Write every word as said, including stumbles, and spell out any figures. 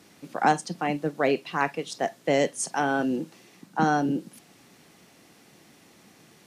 for us to find the right package that fits. Um, um,